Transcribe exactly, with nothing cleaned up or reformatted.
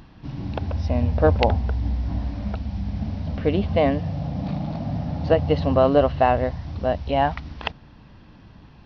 It's in purple. It's pretty thin. It's like this one, but a little fatter. But yeah.